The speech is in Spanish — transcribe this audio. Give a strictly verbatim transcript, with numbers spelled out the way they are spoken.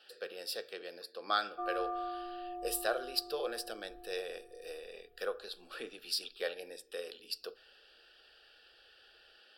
experiencia que vienes tomando, pero estar listo, honestamente, eh, creo que es muy difícil que alguien esté listo.